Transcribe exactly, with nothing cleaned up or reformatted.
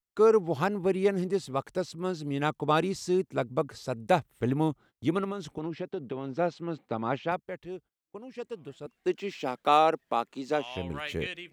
کٔر وُہن ؤرِین ہٕنٛدِس وقتس منٛز میٖنا کُماری سۭتۍ لگ بگ سداہ فِلمہٕ، یِمن منٛز کنۄہ شیتھ دُونزاہَس منٛز تماشا پٮ۪ٹھٕ کنۄہ شیتھ دُستتھَ چہِ شاہکار پاکیزہ شٲمِل چھےٚ۔